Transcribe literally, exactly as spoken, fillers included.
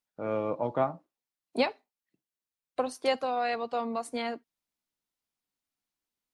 Uh, OK? Jo. Prostě to je o tom vlastně